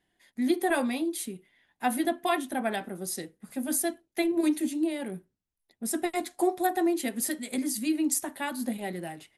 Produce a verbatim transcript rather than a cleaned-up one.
Literalmente, a vida pode trabalhar para você, porque você tem muito dinheiro. Você perde completamente. Você- eles vivem destacados da realidade.